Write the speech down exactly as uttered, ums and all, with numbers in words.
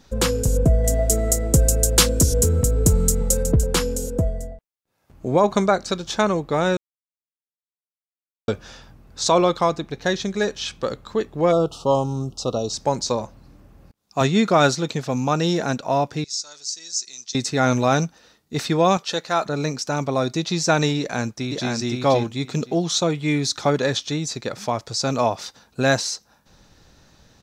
Welcome back to the channel, guys. Solo card duplication glitch, but a quick word from today's sponsor. Are you guys looking for money and R P services in G T A Online? If you are, check out the links down below. DigiZanny and D G Z Gold. You can also use code S G to get five percent off. Less